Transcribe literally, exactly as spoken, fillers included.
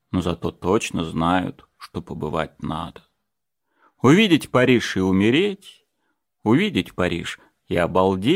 но зато точно знают, что побывать надо. Увидеть Париж и умереть, увидеть Париж и обалдеть.